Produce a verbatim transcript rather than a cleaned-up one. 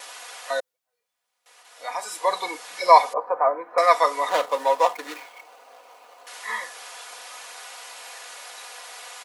انا حاسس برضو ان انت لو هتقسط على مية سنة فالم... فالموضوع كبير.